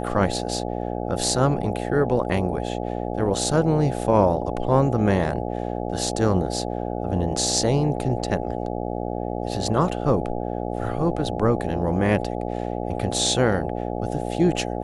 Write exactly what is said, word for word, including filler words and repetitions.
crisis, of some incurable anguish, there will suddenly fall upon the man the stillness of an insane contentment. It is not hope, for hope is broken and romantic and concerned with the future.